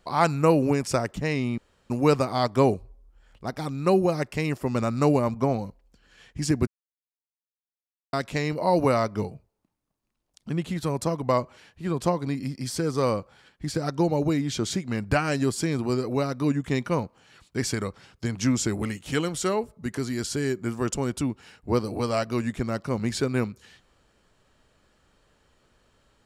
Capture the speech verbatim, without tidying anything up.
I know whence I came and whither I go. Like I know where I came from and I know where I'm going. He said, but I came or where I go. And he keeps on talking about, you know, talking, he, he says, uh, he said, I go my way, you shall seek me, and die in your sins. Where, where I go, you can't come. They said, uh, then Jude said, will he kill himself? Because he had said, this verse twenty-two, whether, whether I go, you cannot come. He said to him,